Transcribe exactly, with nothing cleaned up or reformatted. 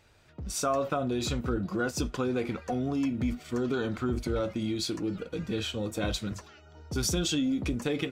A solid foundation for aggressive play that can only be further improved throughout the use with additional attachments. So essentially, you can take an